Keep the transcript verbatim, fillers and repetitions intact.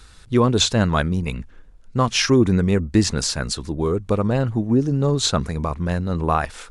You understand my meaning. Not shrewd in the mere business sense of the word, but a man who really knows something about men and life.